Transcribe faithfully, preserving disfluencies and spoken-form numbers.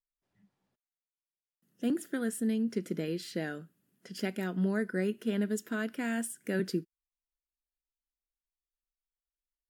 Thanks for listening to today's show. To check out more great cannabis podcasts, go to